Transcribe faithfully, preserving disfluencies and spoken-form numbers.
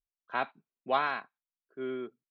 ครับว่าคือ